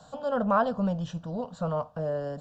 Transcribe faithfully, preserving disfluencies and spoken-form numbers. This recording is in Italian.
Mondo normale, come dici tu, sono eh,